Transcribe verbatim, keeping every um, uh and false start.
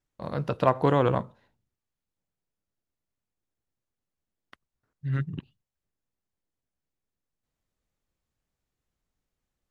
آه، انت بتلعب كورة ولا لا؟ مهم.